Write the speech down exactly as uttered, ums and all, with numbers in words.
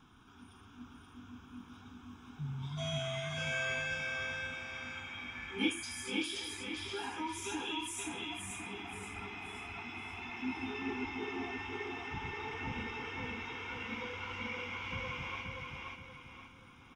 Next station, Raffles City.